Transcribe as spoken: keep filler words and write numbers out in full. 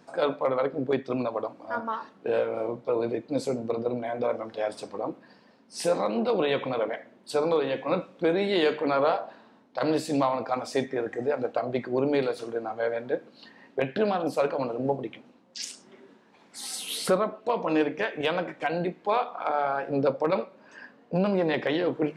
படம் வரைக்கும் போய் திரும்பின படம். விக்னேஸ்வரன் பிரதரும் நயன்தாரா மேம் தயாரிச்ச படம். சிறந்த ஒரு இயக்குனர் அவன், சிறந்த ஒரு இயக்குனர், பெரிய இயக்குனரா தமிழ் சினிமாவனுக்கான சேர்த்து இருக்குது. அந்த தம்பிக்கு உரிமையில சொல்றேன் நான் வேண்டு. வெற்றிமாறன் சாருக்கு அவனை ரொம்ப பிடிக்கும், சிறப்பா பண்ணியிருக்க. எனக்கு கண்டிப்பா இந்த படம் இன்னும் என்னை கையை